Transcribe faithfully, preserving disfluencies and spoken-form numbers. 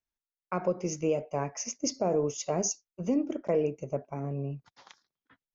Από τις διατάξεις της παρούσας δεν προκαλείται δαπάνη.